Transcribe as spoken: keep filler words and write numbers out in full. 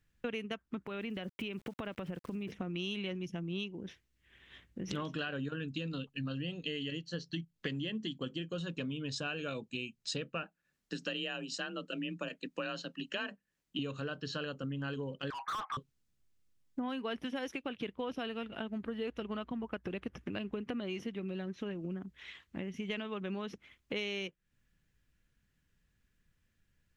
brinda, me puede brindar tiempo para pasar con mis familias, mis amigos. Entonces, no, claro, yo lo entiendo. Más bien, eh, Yaritza, estoy pendiente y cualquier cosa que a mí me salga o que sepa, te estaría avisando también para que puedas aplicar y ojalá te salga también algo. algo... No, igual tú sabes que cualquier cosa, algo, algún proyecto, alguna convocatoria que te tenga en cuenta, me dice, yo me lanzo de una. A ver si ya nos volvemos... Eh,